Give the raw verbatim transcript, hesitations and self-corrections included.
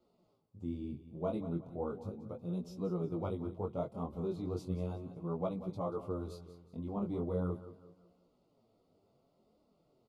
the wedding report, and it's literally the wedding report dot com. For those of you listening in who are wedding photographers and you want to be aware of